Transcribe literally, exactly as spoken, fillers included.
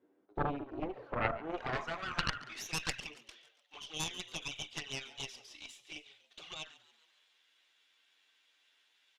ktorý je chladný, ale zaujímavé, ako sa takým, možno jemne to vidíte, nie, nie som si istý, kto má